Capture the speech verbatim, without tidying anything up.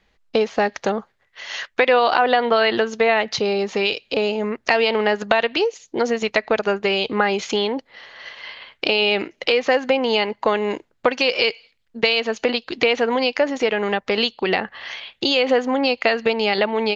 Exacto. Pero hablando de los V H S, em, habían unas Barbies, no sé si te acuerdas de My Scene. em, esas venían con, porque eh, de esas pelicu- de esas muñecas hicieron una película y esas muñecas venía la muñeca